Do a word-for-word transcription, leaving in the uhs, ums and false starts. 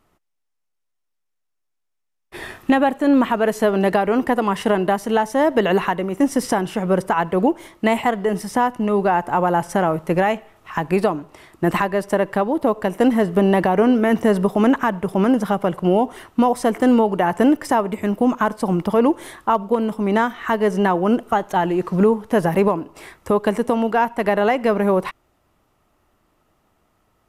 نبرتن محبرسب نقارون كتما شرن داس اللاسة بالعلى مئتين سسان شحبر تعدقو نايحرد انسسات نوغات أولا سراوي التقراي حاجزهم نتحجز تركبوا توكلتن حزب النقارون من تزبخمن عدخمن زخافلكمو موصلتن موجداتن كساب دحنكم عرضهم تخلو أبغون نخمينا حجزنا ون قاتل يقبلوا تزاريبهم توكلت توموجات تجارلاي قبره